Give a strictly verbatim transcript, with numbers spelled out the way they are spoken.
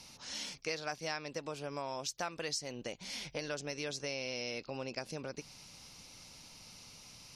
que desgraciadamente pues vemos tan presente en los medios de comunicación prácticamente.